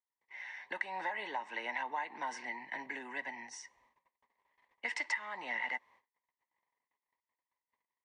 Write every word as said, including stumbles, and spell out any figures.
looking very lovely in her white muslin and blue ribbons. If Titania had